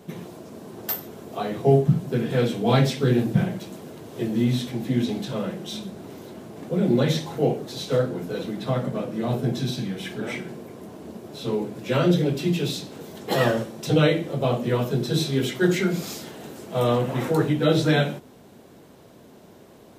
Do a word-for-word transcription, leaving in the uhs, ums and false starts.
I hope that it has widespread impact in these confusing times. What a nice quote to start with as we talk about the authenticity of Scripture. So John's going to teach us uh, tonight about the authenticity of Scripture. Uh, before he does that,